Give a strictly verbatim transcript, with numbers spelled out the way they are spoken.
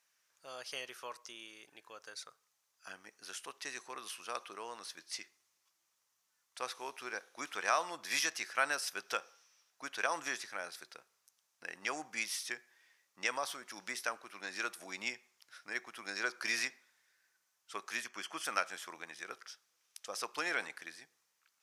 А, Хенри Форд и Никола Тесла. Ами, защо тези хора заслужават ореола на светци? Това са хората, които реално движат и хранят света. Които реално движат и хранят света. Не убийците, не масовите убийци там, които организират войни, които организират кризи, защото кризи по изкуствен начин се организират. Това са планирани кризи.